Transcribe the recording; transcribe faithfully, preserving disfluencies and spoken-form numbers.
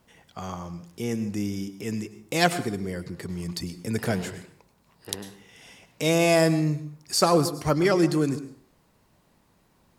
um, in the in the African American community in the country. Mm-hmm. And so I was primarily doing the